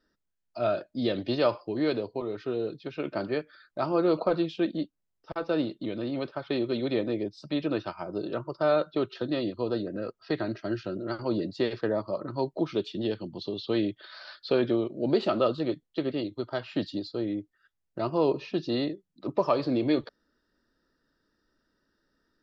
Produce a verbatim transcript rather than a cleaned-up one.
呃演比较活跃的，或者是就是感觉，然后这个会计师一他在演的，因为他是一个有点那个自闭症的小孩子，然后他就成年以后他演的非常传神，然后演技也非常好，然后故事的情节也很不错，所以所以就我没想到这个这个电影会拍续集，所以然后续集不好意思你没有